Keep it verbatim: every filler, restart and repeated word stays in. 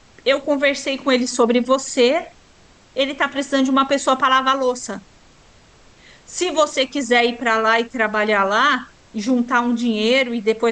eu conversei com ele sobre você, ele está precisando de uma pessoa para lavar louça. Se você quiser ir para lá e trabalhar lá, juntar um dinheiro e depois